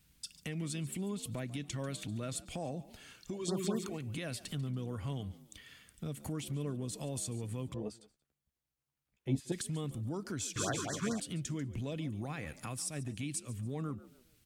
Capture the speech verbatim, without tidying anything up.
and was influenced by guitarist Les Paul, who was a frequent guest in the Miller home. Of course, Miller was also a vocalist. A six-month workers' strike turns into a bloody riot outside the gates of Warner